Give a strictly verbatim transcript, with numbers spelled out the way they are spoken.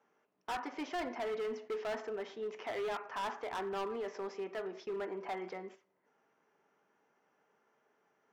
Artificial intelligence refers to machines carrying out tasks that are normally associated with human intelligence.